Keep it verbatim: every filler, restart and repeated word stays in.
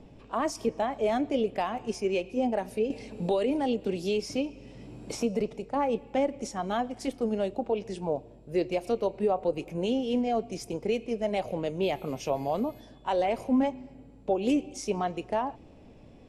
Άσχετα εάν τελικά η Συριακή Εγγραφή μπορεί να λειτουργήσει συντριπτικά υπέρ της ανάδειξης του μινωικού πολιτισμού. Διότι αυτό το οποίο αποδεικνύει είναι ότι στην Κρήτη δεν έχουμε μία Κνωσό μόνο, αλλά έχουμε πολύ σημαντικά